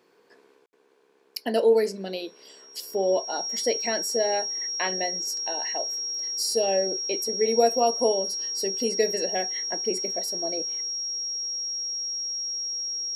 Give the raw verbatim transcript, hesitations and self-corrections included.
and they're all raising money for uh, prostate cancer and men's uh, health. So it's a really worthwhile cause, so please go visit her and please give her some money.